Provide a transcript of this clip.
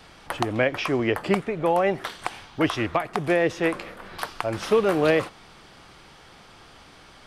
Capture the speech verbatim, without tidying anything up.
So you make sure you keep it going, which is back to basic, and suddenly